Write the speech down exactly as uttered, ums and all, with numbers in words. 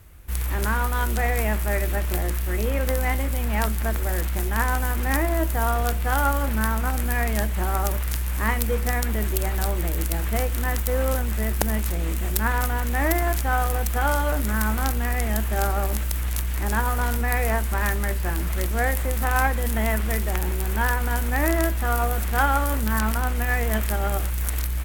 And I'll not marry a third of a clerk, for he'll do anything else but work. And I'll not marry at all, at all, and I'll not marry at all. I'm determined to be an old age. I'll take my stool and sit in the shade. And I'll not marry at all, at all, and I'll not marry at all. And I'll not marry a farmer's son, for his work is hard and never done. And I'll not marry at all, at all, and I'll not marry at all.